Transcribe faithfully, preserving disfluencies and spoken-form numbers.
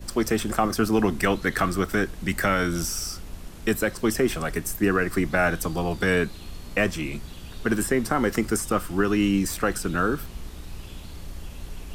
exploitation comics, there's a little guilt that comes with it because it's exploitation. Like, it's theoretically bad. It's a little bit edgy. But at the same time, I think this stuff really strikes a nerve.